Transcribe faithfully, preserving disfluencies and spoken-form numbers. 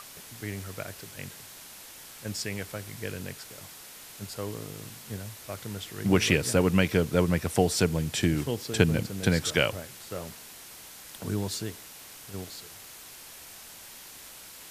reading her back to painting and seeing if I could get a Nick scale. And so, uh, you know, talk to Mister Reed. Which, yes, yeah. that would make a that would make a full sibling to full sibling to, to, to Nick scale. Right. So we will see. We will see.